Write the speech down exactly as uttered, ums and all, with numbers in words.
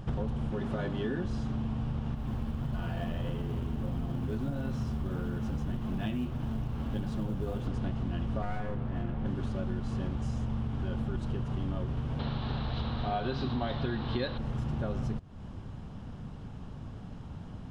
close to forty-five years. I own my own business for since nineteen ninety. Been a snowmobiler since nineteen ninety-five and a timber sledder since the first kits came out. Uh, this is my third kit. It's two thousand six.